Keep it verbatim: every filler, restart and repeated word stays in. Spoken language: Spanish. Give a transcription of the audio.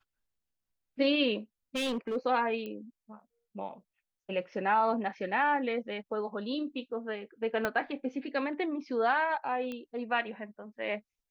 Sí, sí, incluso hay ah, como seleccionados nacionales de Juegos Olímpicos de, de canotaje, específicamente en mi ciudad hay, hay varios, entonces